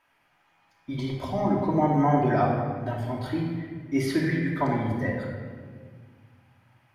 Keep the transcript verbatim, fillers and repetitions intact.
Il y prend le commandement de la d'infanterie et celui du camp militaire.